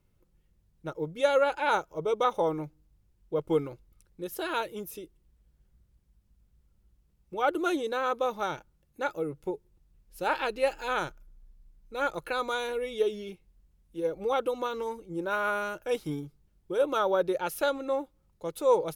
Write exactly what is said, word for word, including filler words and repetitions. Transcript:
Na obiara a ɔbɛba hɔ no, wɔpo no. Ne saa nti, mmoadoma nyinaa ba hɔ a na ɔrepo. Saa adeɛ a na ɔkraman reyɛ yi yɛ mmoadoma no nyinaa ahi. Wei maa wɔde asɛm no kɔtoo